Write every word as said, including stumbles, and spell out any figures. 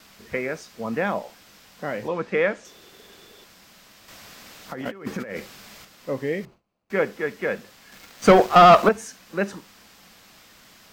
Matthias Wandel. Hi. Hello, Matthias. How are you Hi. doing today? Okay. Good, good, good. So uh, let's let's